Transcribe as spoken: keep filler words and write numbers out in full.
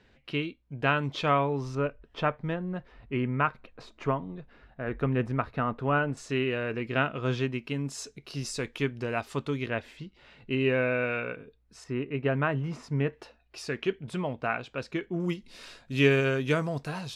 qui est Dan Charles Chapman et Mark Strong. Euh, comme l'a dit Marc-Antoine, c'est euh, le grand Roger Deakins qui s'occupe de la photographie. Et euh, c'est également Lee Smith qui s'occupe du montage. Parce que oui, il y, y a un montage